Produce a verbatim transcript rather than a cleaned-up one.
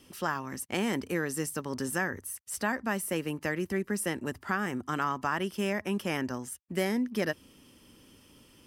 flowers, and irresistible desserts. Start by saving thirty-three percent with Prime on all body care and candles. Then get a